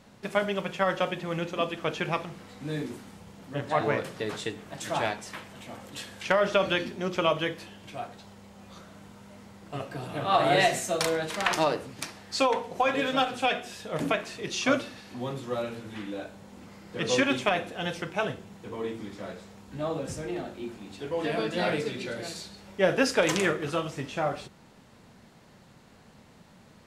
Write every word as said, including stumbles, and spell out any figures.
If I bring up a charge up into a neutral object, what should happen? Move. In what way? It should attract. Attract. Charged object, neutral object. Attract. Oh god. Oh yes, so they're attracted. Oh. So why did it not attract? Or in fact, it should. One's relatively less. It should attract, equal. And it's repelling. They're both equally charged. No, they're certainly not equally charged. They're both they're equally, they're equally charged. charged. Yeah, this guy here is obviously charged.